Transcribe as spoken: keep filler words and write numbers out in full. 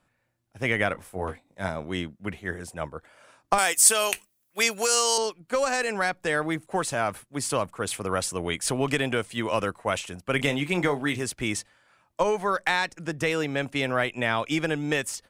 I think I got it before uh, we would hear his number. All right, so we will go ahead and wrap there. We, of course, have we still have Chris for the rest of the week, so we'll get into a few other questions. But again, you can go read his piece over at the Daily Memphian right now, even amidst